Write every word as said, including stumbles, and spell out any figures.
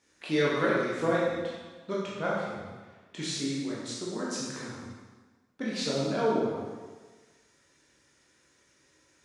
Keo, greatly frightened, looked about him to see whence the words had come, but he saw no one.